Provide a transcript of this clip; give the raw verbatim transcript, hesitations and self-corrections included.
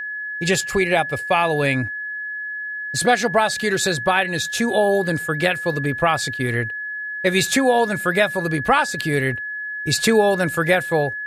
He just tweeted out the following. The special prosecutor says Biden is too old and forgetful to be prosecuted. If he's too old and forgetful to be prosecuted, he's too old and forgetful